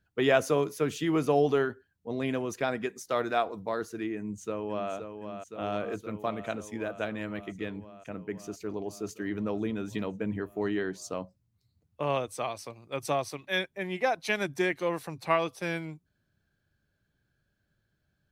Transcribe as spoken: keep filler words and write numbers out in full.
but yeah, so so she was older when Lena was kind of getting started out with varsity, and so uh, and so, uh, so uh, it's so, been fun uh, to kind of so, see that uh, dynamic uh, again, so, uh, kind of big sister, little sister, even though Lena's you know been here four years. So, oh, that's awesome, that's awesome, and and you got Jenna Dick over from Tarleton.